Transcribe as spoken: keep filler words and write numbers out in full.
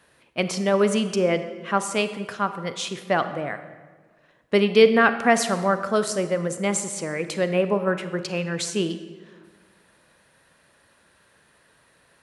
and to know as he did how safe and confident she felt there. But he did not press her more closely than was necessary to enable her to retain her seat,